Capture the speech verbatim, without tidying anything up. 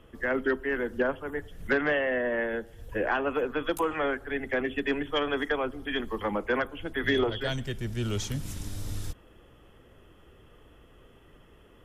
Η οποία είναι διάφανη. Δεν είναι... Ε, αλλά δεν δε, δε μπορεί να κρίνει κανείς, γιατί εμείς τώρα ανεβήκαμε μαζί με τον Γενικό Γραμματέα να ακούσουμε τη δήλωση. Να κάνει και τη δήλωση.